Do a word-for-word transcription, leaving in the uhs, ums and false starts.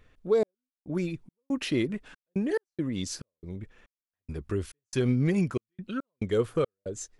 where we quoted a nursery song, and the professor mingled it longer for us.